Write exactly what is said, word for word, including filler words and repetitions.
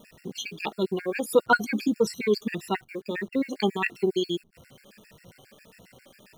she got like nervous, so other people's fears can affect your characters, and that can be